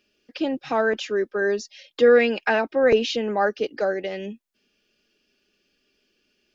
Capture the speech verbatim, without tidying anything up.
American paratroopers during Operation Market Garden.